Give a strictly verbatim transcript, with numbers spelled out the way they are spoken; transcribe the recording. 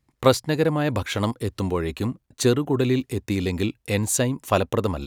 പ്രശ്നകരമായ ഭക്ഷണം എത്തുമ്പോഴേക്കും ചെറുകുടലിൽ എത്തിയില്ലെങ്കിൽ എൻസൈം ഫലപ്രദമല്ല.